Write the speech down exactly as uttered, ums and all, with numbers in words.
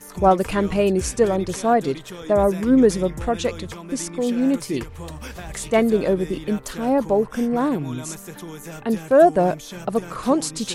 While the campaign is still undecided, there are rumours of a project of fiscal unity, extending over the entire Balkan lands, and further, of a constitution